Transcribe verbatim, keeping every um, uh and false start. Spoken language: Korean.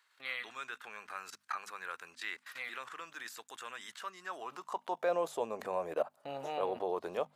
네. 노무현 대통령 당, 당선이라든지 네. 이런 흐름들이 있었고 저는 이천이 년 월드컵도 빼놓을 수 없는 경험이다 음. 라고 보거든요.